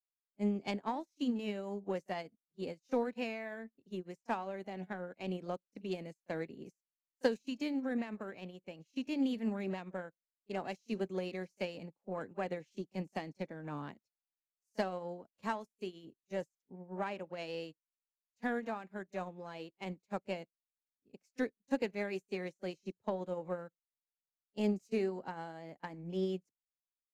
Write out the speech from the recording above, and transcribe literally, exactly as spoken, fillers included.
And and all she knew was that he had short hair, he was taller than her, and he looked to be in his thirties. So she didn't remember anything. She didn't even remember, you know, as she would later say in court, whether she consented or not. So Kelsey just right away turned on her dome light and took it extre- took it very seriously. She pulled over into a, a needs